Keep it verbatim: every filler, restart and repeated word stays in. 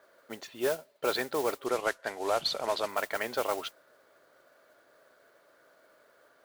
Migdia presenta obertures rectangulars amb els emmarcaments arrebossats.